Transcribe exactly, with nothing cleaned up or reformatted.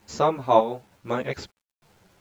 Somehow, my